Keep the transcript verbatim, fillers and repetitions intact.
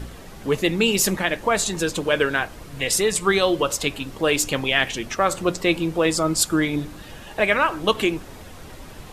within me some kind of questions as to whether or not this is real, what's taking place, can we actually trust what's taking place on screen? And again, I'm not looking